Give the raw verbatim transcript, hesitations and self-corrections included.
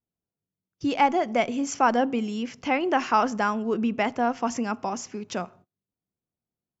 He added that his father believed tearing the house down would be better for Singapore's future.